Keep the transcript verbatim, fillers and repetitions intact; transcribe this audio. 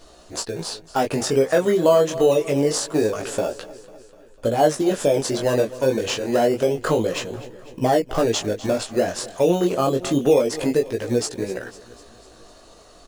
instance, I consider every large boy in this school at fault. But as the offense is one of omission rather than commission, my punishment must rest only on the two boys convicted of misdemeanor.